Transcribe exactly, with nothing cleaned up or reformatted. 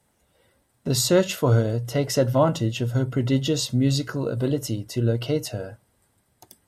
The search for her takes advantage of her prodigious musical ability to locate her.